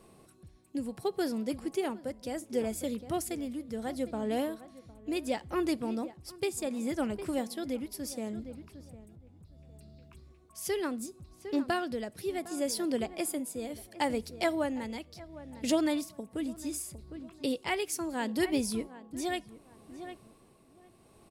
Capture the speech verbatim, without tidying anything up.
Nous vous proposons d'écouter un podcast de la série Penser les luttes de Radio Parleur, média indépendant spécialisé dans la couverture des luttes sociales. Ce lundi, on parle de la privatisation de la S N C F avec Erwan Manak, journaliste pour Politis, et Alexandra Debézieux, directrice.